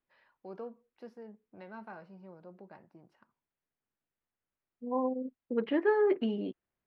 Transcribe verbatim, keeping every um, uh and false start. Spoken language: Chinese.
我都就是没办法有信心，我都不敢进场。哦，我觉得以